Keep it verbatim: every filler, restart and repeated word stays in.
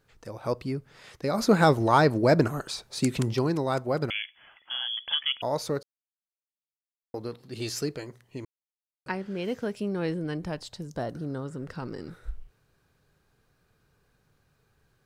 They'll help you. They also have live webinars, so you can join the live webinar. All sorts. Of, he's sleeping. He. I've made a clicking noise and then touched his bed. He knows I'm coming.